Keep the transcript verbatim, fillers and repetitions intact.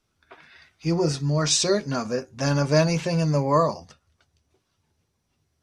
He was more certain of it than of anything in the world.